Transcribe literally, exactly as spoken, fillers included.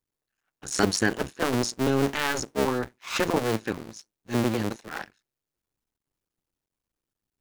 A subset of films known as or chivalry films then began to thrive.